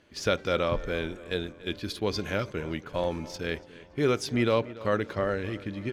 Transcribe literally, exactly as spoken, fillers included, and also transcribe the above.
set that up, and, and it just wasn't happening. We'd call them and say, hey, let's meet up car to car. Hey, could you get